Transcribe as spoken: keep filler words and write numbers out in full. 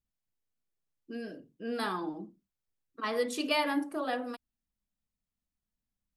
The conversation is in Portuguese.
N- não. Mas eu te garanto que eu levo.